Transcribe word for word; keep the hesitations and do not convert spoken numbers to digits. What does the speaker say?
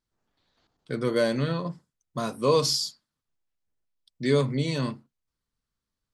Te toca de nuevo. Más dos. Dios mío.